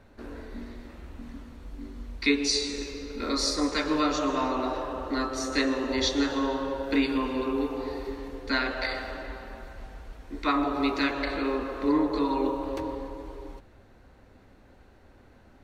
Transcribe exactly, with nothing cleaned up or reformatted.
Keď som tak uvažoval nad témou dnešného príhovoru, tak Pán Boh mi tak ponúkol